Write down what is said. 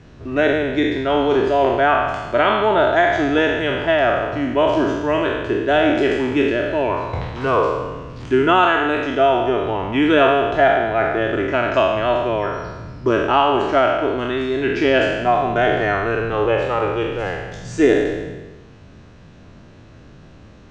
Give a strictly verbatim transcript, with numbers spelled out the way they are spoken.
let him get to know what it's all about. But I'm gonna actually let him have a few bumpers from it today if we get that far. No, do not ever let your dog jump on him. Usually I won't tap him like that, but it kind of caught me off guard. But I always try to put my knee in their chest and knock them back down, let them know that's not a good thing. Sit.